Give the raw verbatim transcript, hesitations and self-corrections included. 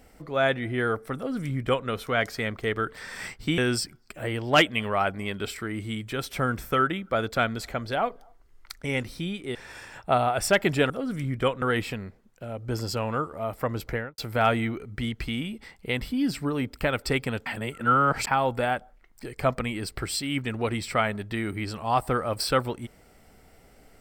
Glad you're here. For those of you who don't know Swag Sam Kabert, he is a lightning rod in the industry. He just turned thirty by the time this comes out, and he is uh, a second generation. For those of you who don't know, generation uh, business owner uh, from his parents, Value B P, and he's really kind of taken a how that company is perceived and what he's trying to do. He's an author of several e-